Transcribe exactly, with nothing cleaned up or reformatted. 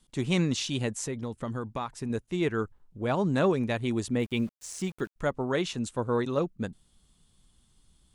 To him she had signaled from her box in the theater, well knowing that he was making secret preparations for her elopement.